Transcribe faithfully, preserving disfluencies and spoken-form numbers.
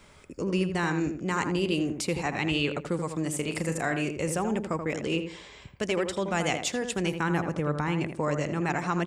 leave them not needing to have any approval from the city because it's already zoned appropriately. But they were told by that church when they found out what they were buying it for that no matter how much